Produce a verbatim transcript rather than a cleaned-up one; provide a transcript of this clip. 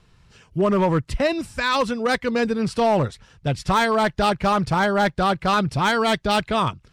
One of over ten thousand recommended installers. That's Tire Rack dot com, Tire Rack dot com, Tire Rack dot com.